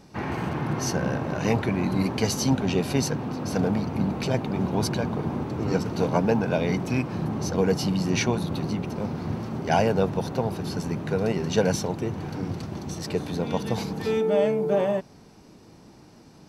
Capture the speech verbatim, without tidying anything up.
Ça, rien que les, les castings que j'ai fait, ça m'a mis une claque, mais une grosse claque. Quoi. Ça te ramène à la réalité, ça relativise les choses. Tu te dis, putain, il n'y a rien d'important en fait, ça c'est des conneries. Il y a déjà la santé, c'est ce qu'il y a de plus important.